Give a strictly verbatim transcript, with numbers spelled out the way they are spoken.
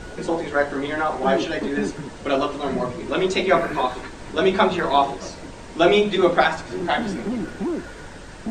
consulting is right for me or not. Why should I do this? But I'd love to learn more from you. Let me take you out for coffee. Let me come to your office. Let me do a practice. practice